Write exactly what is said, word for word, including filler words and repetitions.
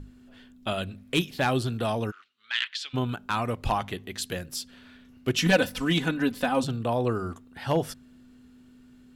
an eight thousand dollars maximum out-of-pocket expense, but you had a three hundred thousand dollars health